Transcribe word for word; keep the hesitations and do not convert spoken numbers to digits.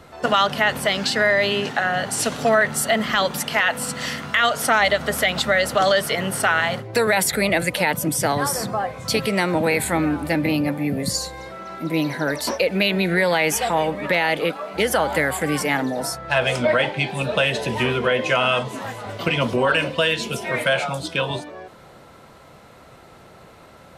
The Wildcat Sanctuary uh, supports and helps cats outside of the sanctuary as well as inside. The rescuing of the cats themselves, taking them away from them being abused and being hurt. It made me realize how bad it is out there for these animals. Having the right people in place to do the right job, putting a board in place with professional skills.